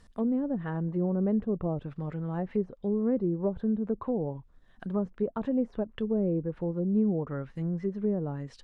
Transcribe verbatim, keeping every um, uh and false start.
On the other hand, the ornamental part of modern life is already rotten to the core, and must be utterly swept away before the new order of things is realized.